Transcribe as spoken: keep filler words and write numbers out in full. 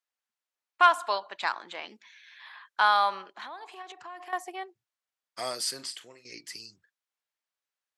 Possible, but challenging. Um, how long have you had your podcast again? Uh, since twenty eighteen.